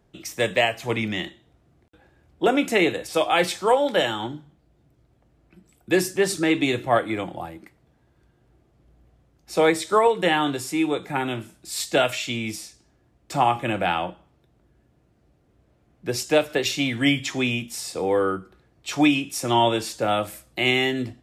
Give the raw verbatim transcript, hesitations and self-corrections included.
that that's what he meant. Let me tell you this. So I scroll down. This, this may be the part you don't like. So I scrolled down to see what kind of stuff she's talking about. The stuff that she retweets or tweets and all this stuff. And